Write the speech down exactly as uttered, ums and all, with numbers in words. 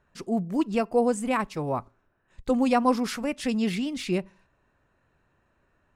у будь-якого зрячого. Тому я можу швидше, ніж інші,